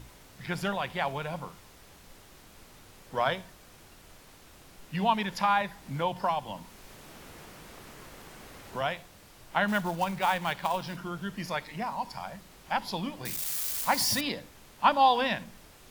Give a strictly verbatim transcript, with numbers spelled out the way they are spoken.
Because they're like, yeah, whatever. Right? You want me to tithe? No problem. Right? I remember one guy in my college and career group, he's like, yeah, I'll tithe. Absolutely. I see it. I'm all in.